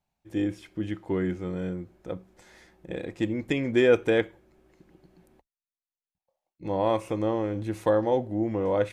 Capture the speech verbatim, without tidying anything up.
ter esse tipo de coisa, né? Tá- é, queria entender até. Nossa, não, de forma alguma. Eu acho